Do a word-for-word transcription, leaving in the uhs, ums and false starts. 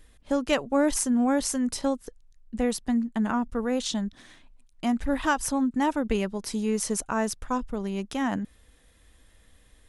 He'll get worse and worse until th- there's been an operation, and perhaps he'll never be able to use his eyes properly again.